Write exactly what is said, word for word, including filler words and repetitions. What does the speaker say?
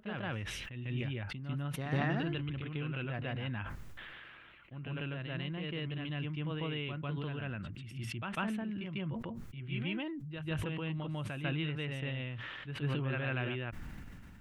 otra vez el día, si no se termina porque hay un reloj de arena. Un reloj de arena que determina el tiempo de cuánto dura la noche. Y si pasa el tiempo y viven, ya se pueden como salir de ese de volver a la vida